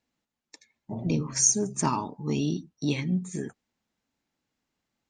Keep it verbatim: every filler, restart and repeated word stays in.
柳丝藻为岩子